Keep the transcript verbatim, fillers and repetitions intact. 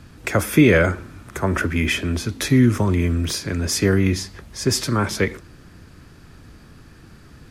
Kafir contributions are two volumes in the series Systematic